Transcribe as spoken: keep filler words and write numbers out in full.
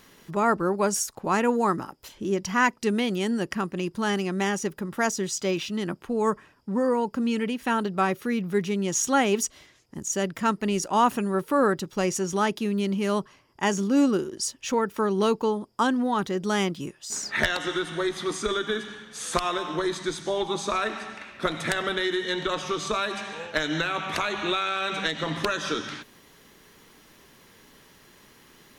Barber was quite a warm-up. He attacked Dominion, the company planning a massive compressor station in a poor, rural community founded by freed Virginia slaves, and said companies often refer to places like Union Hill as L U Ls, short for local unwanted land use. Hazardous waste facilities, solid waste disposal sites, contaminated industrial sites, and now pipelines and compressors.